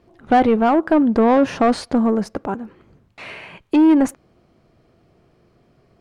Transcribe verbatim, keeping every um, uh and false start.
Very welcome до шостого листопада. І наступне.